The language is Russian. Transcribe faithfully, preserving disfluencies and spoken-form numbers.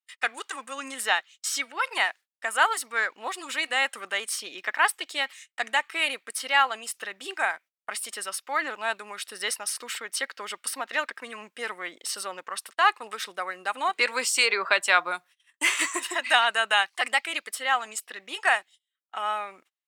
как будто бы было нельзя. Сегодня, казалось бы, можно уже и до этого дойти. И как раз-таки, когда Кэрри потеряла мистера Бига, простите за спойлер, но я думаю, что здесь нас слушают те, кто уже посмотрел как минимум первый сезон и просто так, он вышел довольно давно. Первую серию хотя бы. Да-да-да. Когда Кэрри потеряла мистера Бига,